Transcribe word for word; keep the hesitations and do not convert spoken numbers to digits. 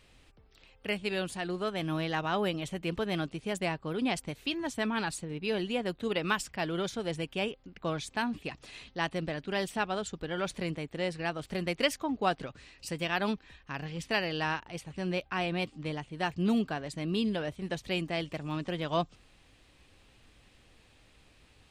Recibe un saludo de Noela Bau en este tiempo de Noticias de A Coruña. Este fin de semana se vivió el día de octubre más caluroso desde que hay constancia. La temperatura el sábado superó los treinta y tres grados, treinta y tres coma cuatro. Se llegaron a registrar en la estación de A E M E T de la ciudad. Nunca desde mil novecientos treinta el termómetro llegó